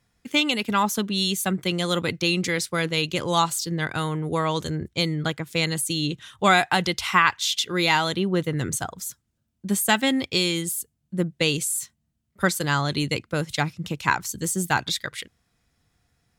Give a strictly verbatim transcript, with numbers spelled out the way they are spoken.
thing, and it can also be something a little bit dangerous where they get lost in their own world and in like a fantasy or a, a detached reality within themselves. The seven is the base personality that both Jack and Kick have. So this is that description.